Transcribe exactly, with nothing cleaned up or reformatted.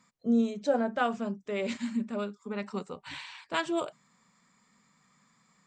你赚的大部分对，他会会被他扣走。但是说